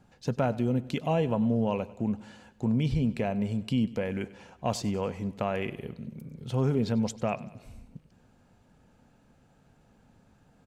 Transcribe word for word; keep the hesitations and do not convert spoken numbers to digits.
Se päätyy jonnekin aivan muualle kuin, kuin mihinkään niihin kiipeilyasioihin. Tai se on hyvin semmoista